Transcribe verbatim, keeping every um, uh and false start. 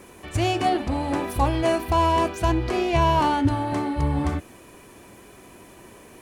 Segel hoch, volle Fahrt, Santiano.